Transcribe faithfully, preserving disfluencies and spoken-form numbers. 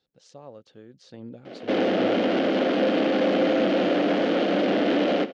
The solitude seemed absolutely